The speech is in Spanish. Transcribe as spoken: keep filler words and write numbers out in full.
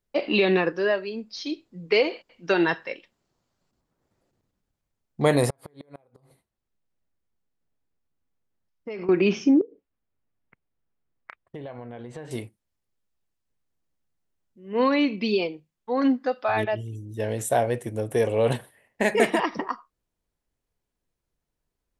Leonardo da Vinci, D. Donatello. Bueno, esa fue Leonardo. Segurísimo. Y la Mona Lisa sí. Muy bien. Punto para ti. Y ya me estaba metiendo terror.